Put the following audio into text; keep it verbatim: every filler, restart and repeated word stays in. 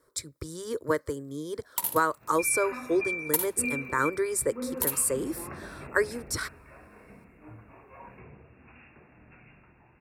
to be what they need while also holding limits and boundaries that keep them safe? Are you tired?